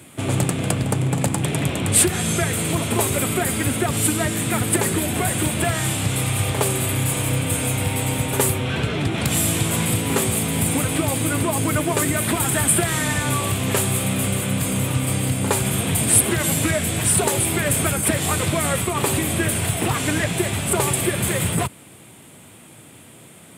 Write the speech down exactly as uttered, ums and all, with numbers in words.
Checkmate, when I'm bumping the fake and the steps too late, gotta take on, break on down. When I go for the rock, when the warrior cries that sound. Spirit flip, soul spirits, meditate on the word, fuck keep this, apocalyptic, song skip it.